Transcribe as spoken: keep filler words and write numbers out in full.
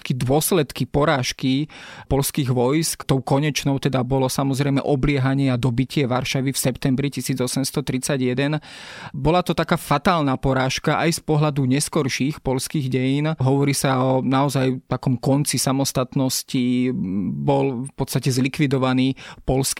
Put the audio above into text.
dôsledky porážky poľských vojsk. Tou konečnou teda bolo samozrejme obliehanie a dobitie Varšavy v septembri tisícosemstotridsaťjeden. Bola to taká fatálna porážka aj z pohľadu neskorších poľských dejín. Hovorí sa o naozaj takom konci samostatnosti. Bol v podstate zlikvidovaný poľský